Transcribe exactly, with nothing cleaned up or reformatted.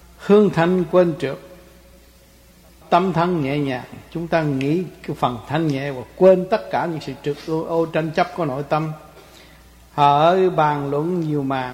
hương thanh quên trượt, tâm thân nhẹ nhàng. Chúng ta nghĩ cái phần thanh nhẹ và quên tất cả những sự trượt ô, ô tranh chấp của nội tâm. Họ ơi bàn luận nhiều màng,